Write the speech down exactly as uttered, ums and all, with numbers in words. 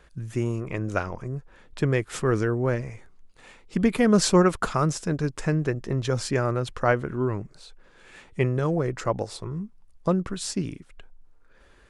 theing and thouing, to make further way. He became a sort of constant attendant in Josiana's private rooms, in no way troublesome, unperceived.